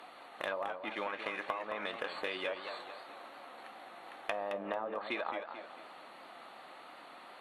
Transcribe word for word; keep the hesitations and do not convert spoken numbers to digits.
and it'll ask you if you want to change the file name, and just say yes. And now you'll see the icon.